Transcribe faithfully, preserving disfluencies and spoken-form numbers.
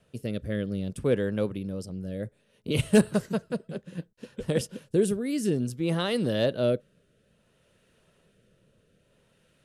anything apparently on Twitter. Nobody knows I'm there. Yeah, there's there's reasons behind that. Uh,